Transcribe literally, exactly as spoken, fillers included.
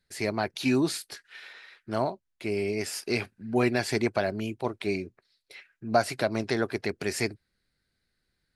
se llama Accused, ¿no? Que es, es buena serie para mí porque básicamente lo que te presenta